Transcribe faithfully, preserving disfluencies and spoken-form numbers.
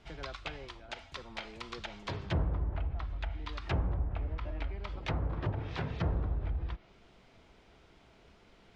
తప్పలేక మరి ఏం చేద్దాం